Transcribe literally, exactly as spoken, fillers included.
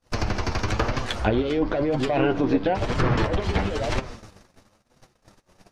Ahí hay un camión para resucitar.